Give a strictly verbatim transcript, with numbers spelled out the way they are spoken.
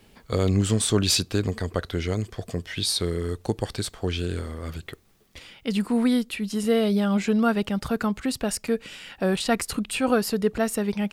euh, nous ont sollicité, donc Impact Jeunes, pour qu'on puisse euh, co-porter ce projet euh, avec eux. Et du coup, oui, tu disais, il y a un jeu de mots avec un truc en plus parce que euh, chaque structure se déplace avec un